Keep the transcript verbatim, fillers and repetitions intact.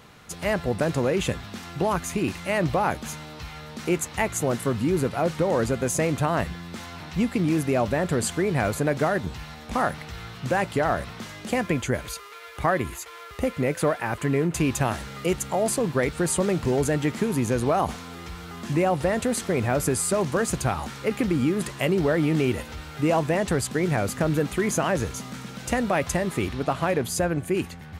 ample ventilation, blocks heat and bugs. It's excellent for views of outdoors at the same time. You can use the Alvantor screen house in a garden, park, backyard, camping trips, parties, picnics, or afternoon tea time. It's also great for swimming pools and jacuzzis as well. The Alvantor screen house is so versatile, it can be used anywhere you need it. The Alvantor screen house comes in three sizes: ten by ten feet with a height of seven feet,